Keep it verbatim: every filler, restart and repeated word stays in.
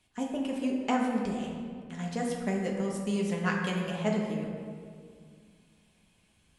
I think of you every day, and I just pray that those thieves are not getting ahead of you.